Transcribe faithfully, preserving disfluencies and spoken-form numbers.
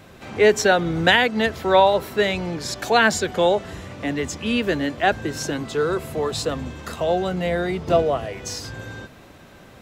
It's a magnet for all things classical, and it's even an epicenter for some culinary delights.